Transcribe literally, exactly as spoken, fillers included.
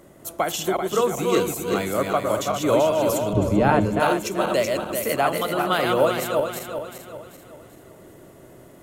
Parte de Provias, o maior pacote de obras rodoviárias da última década, será uma das maiores.